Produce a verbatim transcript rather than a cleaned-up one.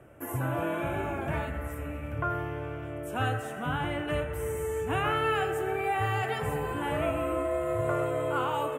Touch my lips as red as flame. I'll